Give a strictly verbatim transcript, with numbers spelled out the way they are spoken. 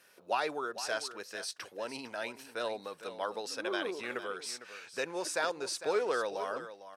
why we're obsessed with this twenty-ninth film of the Marvel Cinematic Universe. Then we'll sound the spoiler alarm.